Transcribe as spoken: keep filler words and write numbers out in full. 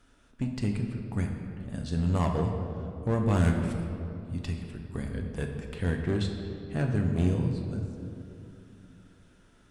be taken for granted, as in a novel or a biography. You take it for granted that the characters have their meals with